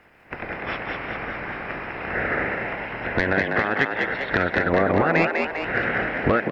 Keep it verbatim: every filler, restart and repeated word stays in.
Very nice project. It's going to take a lot of money, but